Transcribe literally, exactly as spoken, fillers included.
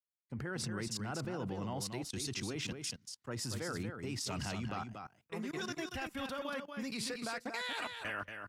Comparison, Comparison rates, rates not available, available in all states, in all states or situations. situations. Prices, Prices vary based, based on how you buy. buy. And you really think that feels that way? You think he's sitting back? back